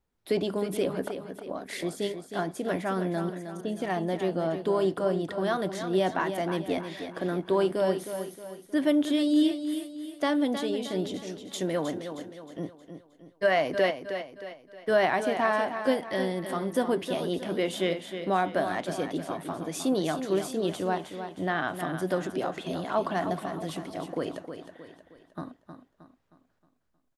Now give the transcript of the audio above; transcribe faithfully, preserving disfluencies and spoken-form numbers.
最低工资也会更多，时薪啊、呃，基本上能新西兰的这个多一个你同样的职业吧，在那边可能多一个四分之一、三分之一，甚至是没有问题。嗯嗯。对对对对对，而且它更嗯房子会便宜，特别是墨尔本啊这些地方房子，悉尼要除了悉尼之外，那房子都是比较便宜，奥克兰的房子是比较贵的。嗯嗯。